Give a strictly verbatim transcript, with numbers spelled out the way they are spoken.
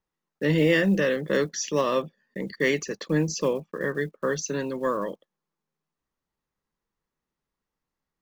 The hand that invokes love and creates a twin soul for every person in the world.